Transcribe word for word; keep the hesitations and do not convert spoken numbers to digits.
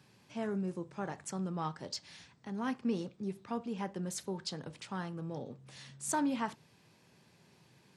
hair removal products on the market, and like me, you've probably had the misfortune of trying them all. Some you have